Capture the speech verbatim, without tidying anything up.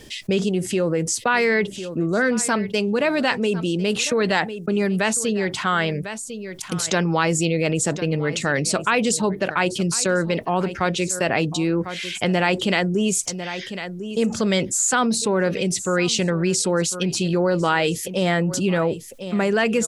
making you feel inspired, you learn something, whatever that may be. Make sure that when you're investing your time, it's done wisely and you're getting something in return. So I just hope that I can serve in all the projects that I do, and that I can at least implement some sort of inspiration or resource into your life. And, you know, my legacy